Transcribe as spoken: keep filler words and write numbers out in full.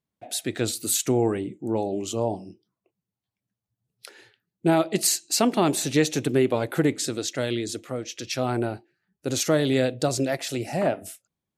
because the story rolls on. Now, it's sometimes suggested to me by critics of Australia's approach to China that Australia doesn't actually have